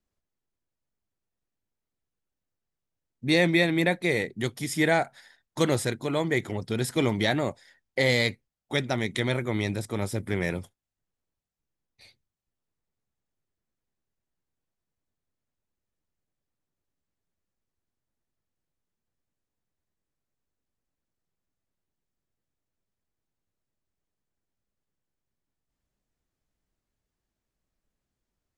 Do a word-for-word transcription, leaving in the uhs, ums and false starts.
Bien, bien, mira que yo quisiera conocer Colombia y como tú eres colombiano, eh, cuéntame, ¿qué me recomiendas conocer primero?